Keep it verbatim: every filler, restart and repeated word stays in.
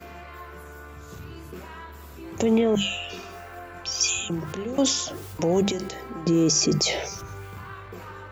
Поняла. семь плюс будет десять.